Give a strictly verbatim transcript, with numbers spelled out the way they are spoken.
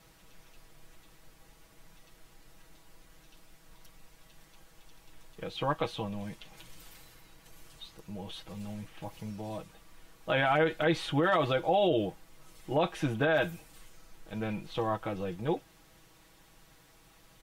Yeah, Soraka's so annoying. It's the most annoying fucking bot. Like, I, I swear I was like, oh, Lux is dead. And then Soraka's like, nope.